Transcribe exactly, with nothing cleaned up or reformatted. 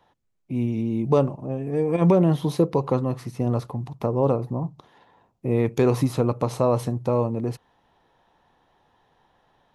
Y bueno, eh, eh, bueno, en sus épocas no existían las computadoras, ¿no? Eh, pero sí se la pasaba sentado en el